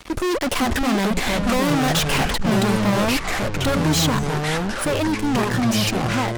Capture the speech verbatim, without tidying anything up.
Simply a kept woman, very much kept moving forward. Don't be shy. Say anything that comes to your head.